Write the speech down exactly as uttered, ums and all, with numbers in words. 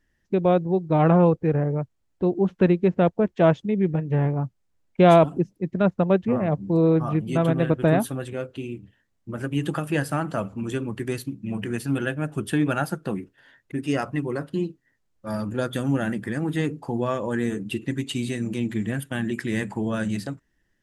उसके बाद वो गाढ़ा होते रहेगा। तो उस तरीके से आपका चाशनी भी बन जाएगा। क्या अच्छा। आप इस इतना समझ हाँ गए आप, हाँ, ये जितना तो मैंने मैं बिल्कुल बताया? समझ गया कि मतलब ये तो काफी आसान था। मुझे मोटिवेशन मोटिवेशन मिल रहा है कि मैं खुद से भी बना सकता हूँ ये। क्योंकि आपने बोला कि अ, गुलाब जामुन बनाने के लिए मुझे खोवा और ये जितने भी चीजें इनके इंग्रेडिएंट्स मैंने लिख लिए हैं, खोवा ये सब।